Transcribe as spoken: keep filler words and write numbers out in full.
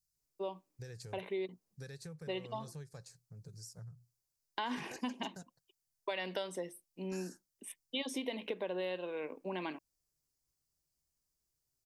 todo para Derecho. escribir. Derecho, pero no Derecho. soy facho. Entonces, ajá. Ah, bueno, entonces, mm, sí o sí tenés que perder una mano.